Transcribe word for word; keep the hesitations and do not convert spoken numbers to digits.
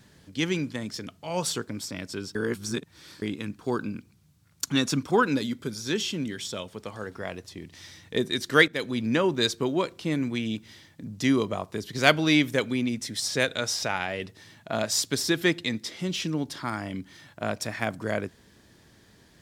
Giving thanks in all circumstances is very important. And it's important that you position yourself with a heart of gratitude. It's great that we know this, but what can we do about this? Because I believe that we need to set aside uh, specific, intentional time uh, to have gratitude.